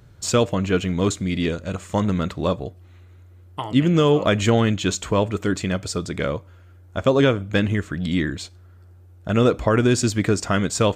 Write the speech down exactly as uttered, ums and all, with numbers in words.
self on judging most media at a fundamental level. Oh, Even man. though I joined just twelve to thirteen episodes ago, I felt like I've been here for years. I know that part of this is because time itself